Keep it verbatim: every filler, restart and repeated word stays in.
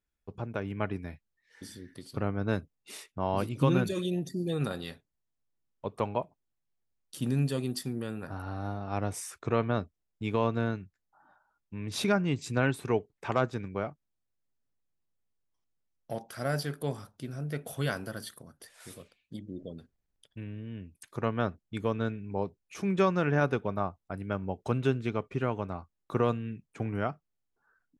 판다 이 말이네. 그치, 그치. 그러면은 어 이게 이거는 기능적인 측면은 아니야. 어떤 거? 기능적인 측면은 아니야. 아, 알았어. 그러면 이거는 음, 시간이 지날수록 달아지는 거야? 어, 달아질 것 같긴 한데 거의 안 달아질 것 같아. 이거, 이 물건은. 음, 그러면 이거는 뭐 충전을 해야 되거나 아니면 뭐 건전지가 필요하거나 그런 종류야?